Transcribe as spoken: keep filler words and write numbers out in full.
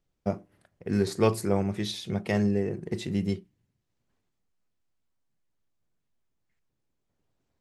السلوتس لو مفيش مكان لل اتش دي دي.